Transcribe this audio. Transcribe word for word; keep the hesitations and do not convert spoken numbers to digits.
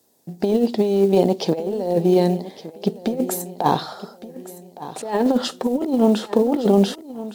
Bild wie, wie eine Quelle, wie ein Gebirgsbach, der einfach sprudelt und sprudelt und sprudelt.